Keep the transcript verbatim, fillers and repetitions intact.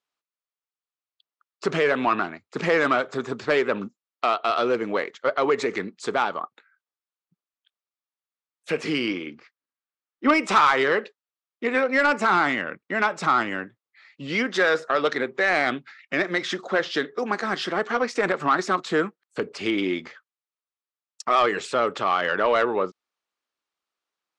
to pay them more money, to pay them a, to, to pay them a, a living wage, a, a wage they can survive on. Fatigue. You ain't tired. You're, you're not tired. You're not tired. You just are looking at them, and it makes you question, oh my God, should I probably stand up for myself too? Fatigue. Oh, you're so tired. Oh, everyone's